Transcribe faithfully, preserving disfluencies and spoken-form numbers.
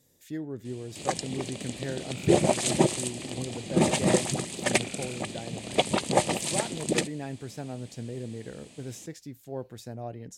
Few reviewers felt the movie compared unfavorably to one of the best gags on Napoleon Dynamite. It's rotten at thirty-nine percent on the Tomato Meter with a sixty-four percent audience